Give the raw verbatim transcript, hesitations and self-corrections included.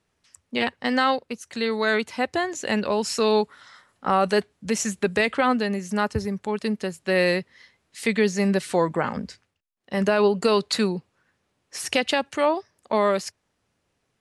Yeah, and now it's clear where it happens, and also uh, that this is the background and is not as important as the figures in the foreground. And I will go to SketchUp Pro or